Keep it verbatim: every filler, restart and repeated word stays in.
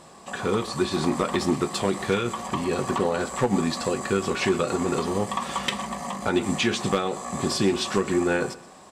curves. This isn't that isn't the tight curve. The uh, the guy has a problem with these tight curves. I'll show you that in a minute as well. And you can just about you can see him struggling there.